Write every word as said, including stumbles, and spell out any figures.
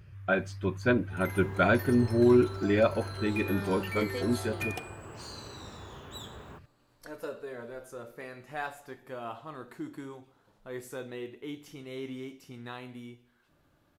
Als Dozent hatte Balkenhol Lehraufträge in Deutschland und der Türkei. That's up there. That's a fantastic uh, Hunter Cuckoo. Like I said, made eighteen eighty, eighteen ninety.